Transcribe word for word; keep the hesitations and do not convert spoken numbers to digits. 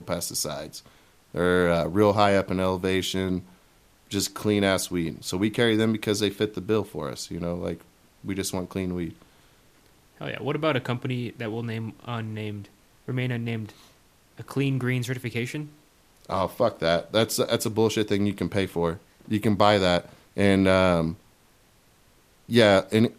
pesticides. They're uh, real high up in elevation, just clean ass weed. So we carry them because they fit the bill for us. You know, like we just want clean weed. Hell yeah! What about a company that will name unnamed, remain unnamed, a Clean Green certification? Oh fuck that! That's that's a bullshit thing you can pay for. You can buy that, and um, yeah, and